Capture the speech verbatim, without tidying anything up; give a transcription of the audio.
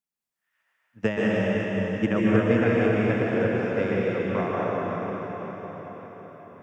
then, you know, for me, I